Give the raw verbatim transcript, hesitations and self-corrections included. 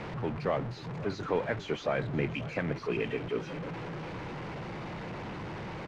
drugs, physical exercise may be chemically addictive.